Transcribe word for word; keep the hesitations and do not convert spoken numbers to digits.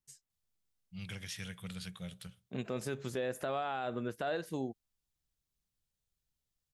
Mm, Creo que sí recuerdo ese cuarto. Entonces, pues ya estaba donde estaba él, su